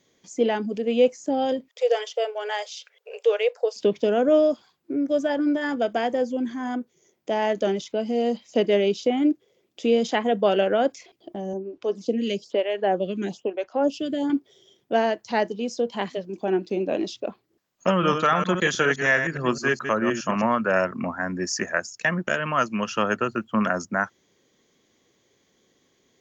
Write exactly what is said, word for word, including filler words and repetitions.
تحصیلم حدود یک سال توی دانشگاه منش دوره پست دکترا رو گذروندم و بعد از اون هم در دانشگاه فدریشن توی شهر بالارات پوزیشن لکچرر در واقع مشغول به کار شدم و تدریس رو تحقیق میکنم توی این دانشگاه. خانم دکتر، همونطور که اشاره کردید حوزه کاری شما در مهندسی هست. کمی برای ما از مشاهداتتون از نقش